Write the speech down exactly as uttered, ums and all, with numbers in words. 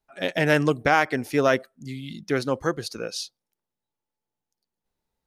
and then look back and feel like you, there's no purpose to this.